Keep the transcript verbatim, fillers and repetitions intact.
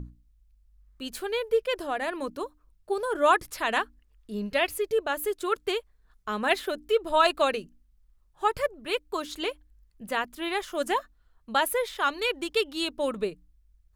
পিছনের দিকে ধরার মতো কোনও রড ছাড়া ইন্টার সিটি বাসে চড়তে আমার সত্যিই ভয় করে। হঠাৎ ব্রেক কষলে যাত্রীরা সোজা বাসের সামনের দিকে গিয়ে পড়বে।